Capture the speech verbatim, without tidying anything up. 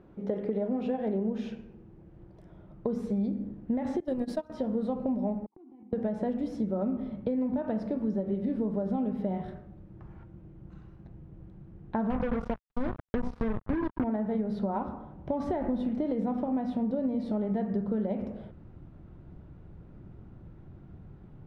tels que les rongeurs et les mouches. Aussi, merci de ne sortir vos encombrants de passage du Sivom et non pas parce que vous avez vu vos voisins le faire. Avant de ressortir, uniquement la veille au soir, pensez à consulter les informations données sur les dates de collecte